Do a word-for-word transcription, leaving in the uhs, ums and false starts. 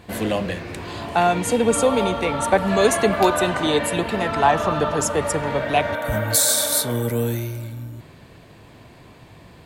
Vulombe? Um, so there were so many things, but most importantly, it's looking at life from the perspective of a black.